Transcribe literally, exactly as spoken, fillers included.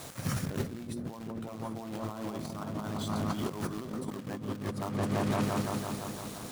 At least one California highway sign managed to be overlooked for many years.